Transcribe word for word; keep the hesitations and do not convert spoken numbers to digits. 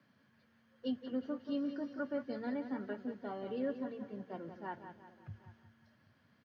Incluso químicos profesionales han resultado heridos al intentar usarla.